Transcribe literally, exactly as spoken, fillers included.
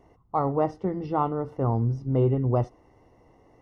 are Western genre films made in West.